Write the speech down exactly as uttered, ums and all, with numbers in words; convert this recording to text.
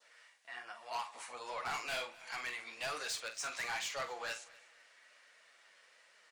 and uh, walk before the Lord. I don't know how many of you know this, but something I struggle with